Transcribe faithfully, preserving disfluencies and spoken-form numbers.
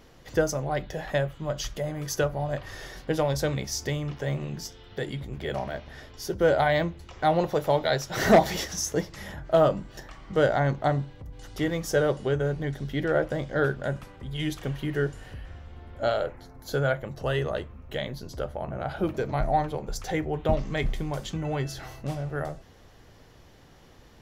it doesn't like to have much gaming stuff on it. There's only so many Steam things that you can get on it. So, but I am I want to play Fall Guys, obviously. Um, but I'm I'm getting set up with a new computer, I think, or a used computer, uh, so that I can play like games and stuff on it. I hope that my arms on this table don't make too much noise whenever I